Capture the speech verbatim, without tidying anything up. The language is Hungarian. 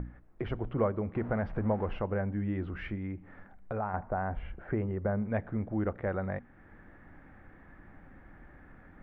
És akkor tulajdonképpen ezt egy magasabb rendű jézusi látás fényében nekünk újra kellene